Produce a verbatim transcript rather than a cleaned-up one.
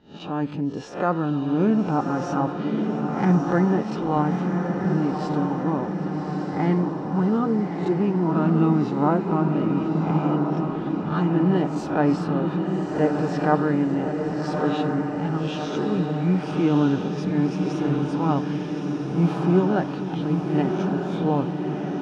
which I can discover and learn about myself and bring that to life in the external world. And when I'm doing what I know is right by me, and I'm in that space of that discovery and that expression, and I'm sure you feel and have experienced the same as well, you feel that complete natural flow.